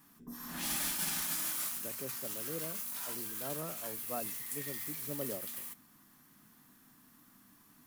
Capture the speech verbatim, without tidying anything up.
D'aquesta manera eliminava els balls més antics de Mallorca.